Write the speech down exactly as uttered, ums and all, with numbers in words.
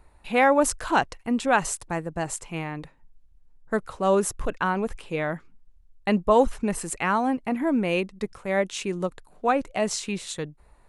Hair was cut and dressed by the best hand, her clothes put on with care, and both Missus Allen and her maid declared she looked quite as she should.